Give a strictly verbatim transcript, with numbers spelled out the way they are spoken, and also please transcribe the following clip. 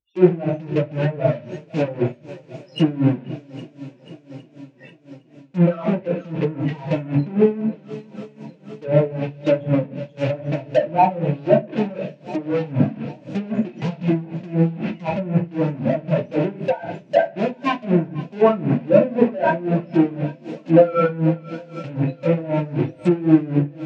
Choose not to get my life so to not that something is happening to you. There is judgment, but rather look to it and learn. Things that happen to happen with you. Okay, so we've got that. What's happening for me? What is it that I need to learn, understand, see?